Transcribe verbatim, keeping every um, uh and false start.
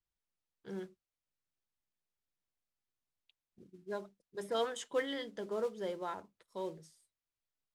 امم. بالظبط، بس هو مش كل التجارب زي بعض خالص.